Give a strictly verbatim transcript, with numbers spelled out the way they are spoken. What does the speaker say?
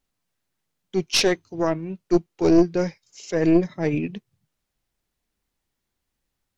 To check one, to pull the fell hide.